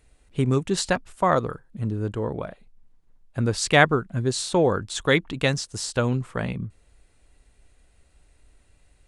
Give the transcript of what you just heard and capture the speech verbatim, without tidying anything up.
He moved a step farther into the doorway, and the scabbard of his sword scraped against the stone frame.